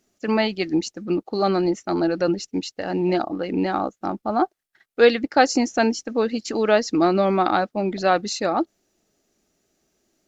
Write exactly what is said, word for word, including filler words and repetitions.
araştırmaya girdim, işte bunu kullanan insanlara danıştım, işte hani ne alayım ne alsam falan. Böyle birkaç insan işte böyle hiç uğraşma, normal iPhone güzel bir şey al.